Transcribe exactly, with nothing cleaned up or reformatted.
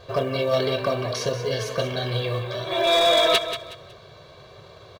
करने वाले का मकसद ऐश करना नहीं होता।